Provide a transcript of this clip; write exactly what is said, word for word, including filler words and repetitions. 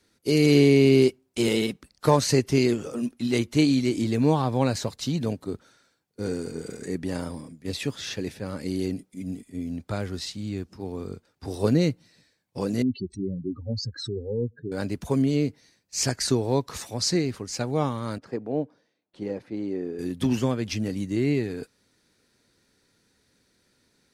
Et, et quand c'était, il a été, il est, il est mort avant la sortie, donc, euh, eh bien, bien sûr, j'allais faire un, et une, une, une page aussi pour pour René, René qui était un des grands saxo rock, un des premiers saxo rock français, il faut le savoir, hein, un très bon, qui a fait euh, douze ans avec Johnny Hallyday. Euh,